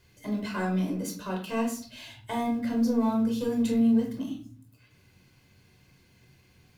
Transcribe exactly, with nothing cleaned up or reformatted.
and empowerment in this podcast and comes along the healing journey with me.